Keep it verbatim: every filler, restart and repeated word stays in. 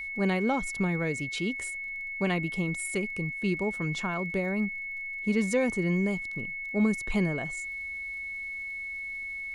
when I lost my rosy cheeks, when I became sick and feeble from childbearing, he deserted and left me, almost penniless.